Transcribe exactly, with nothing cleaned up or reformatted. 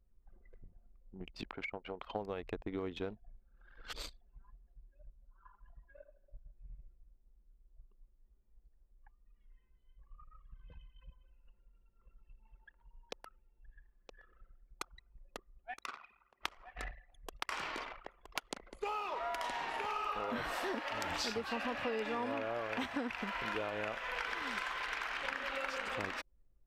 Multiple champion de France dans les catégories jeunes. La défense entre les jambes. Voilà, ouais. Derrière.